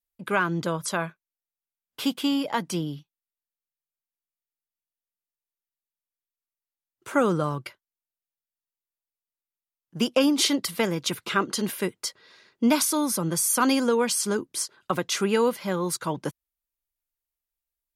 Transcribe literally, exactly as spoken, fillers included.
granddaughter. Kiki a Dee. Prologue. The ancient village of Campton Foot nestles on the sunny lower slopes of a trio of hills called the